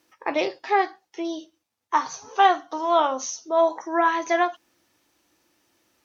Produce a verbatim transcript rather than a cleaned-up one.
and it could be as thin blue smoke rising up